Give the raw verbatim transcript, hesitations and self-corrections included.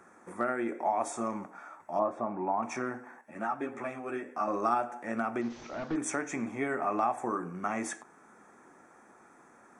Very awesome, awesome launcher, and I've been playing with it a lot, and I've been I've been searching here a lot for nice